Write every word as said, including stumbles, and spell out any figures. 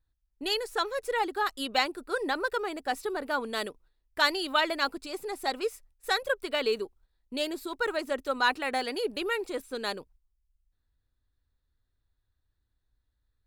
నేను సంవత్సరాలుగా ఈ బ్యాంకుకు నమ్మకమైన కస్టమర్గా ఉన్నాను, కానీ ఇవాళ్ళ నాకు చేసిన సర్వీస్ సంతృప్తిగా లేదు. నేను సూపర్వైజర్తో మాట్లాడాలని డిమాండ్ చేస్తున్నాను!